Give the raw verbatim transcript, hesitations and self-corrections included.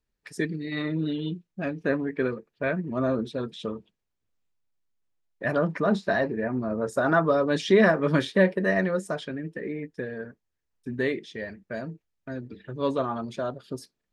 كسبني يعني يعني تعمل كده بقى فاهم، وانا مش عارف الشغل. يعني ما طلعش تعادل يا عم، بس انا بمشيها بمشيها كده يعني، بس عشان انت ايه ت- تتضايقش يعني فاهم، حفاظا على مشاعر الخصم.